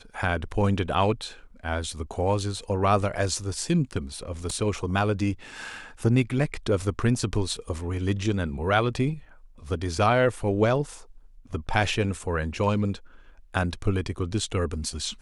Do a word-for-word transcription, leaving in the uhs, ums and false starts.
had pointed out as the causes, or rather as the symptoms of the social malady, the neglect of the principles of religion and morality, the desire for wealth, the passion for enjoyment, and political disturbances.